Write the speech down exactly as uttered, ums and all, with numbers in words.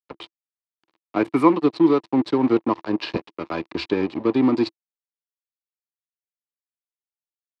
Als besondere Zusatzfunktion wird noch ein Chat bereitgestellt, über den man sich